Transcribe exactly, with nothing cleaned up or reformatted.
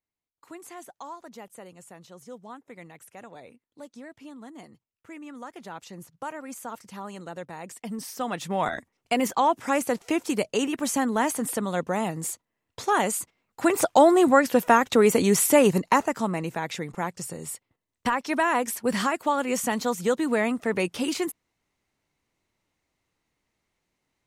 Quince has all the jet-setting essentials you'll want for your next getaway, like European linen, premium luggage options, buttery soft Italian leather bags, and so much more. And is all priced at fifty to eighty percent less than similar brands. Plus, Quince only works with factories that use safe and ethical manufacturing practices. Pack your bags with high-quality essentials you'll be wearing for vacations.